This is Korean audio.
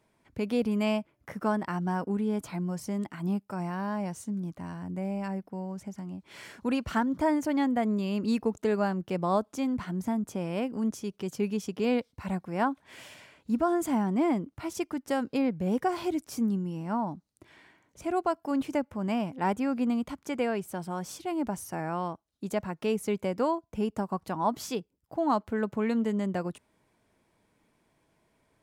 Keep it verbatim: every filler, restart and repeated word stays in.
백예린의 그건 아마 우리의 잘못은 아닐 거야 였습니다. 네, 아이고 세상에. 우리 밤탄소년단님 이 곡들과 함께 멋진 밤 산책 운치 있게 즐기시길 바라고요. 이번 사연은 팔십구 점 일 메가헤르츠님이에요. 새로 바꾼 휴대폰에 라디오 기능이 탑재되어 있어서 실행해봤어요. 이제 밖에 있을 때도 데이터 걱정 없이 콩 어플로 볼륨 듣는다고